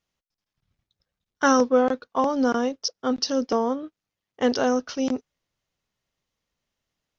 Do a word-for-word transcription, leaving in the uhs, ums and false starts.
I'll work all night until dawn and I'll clean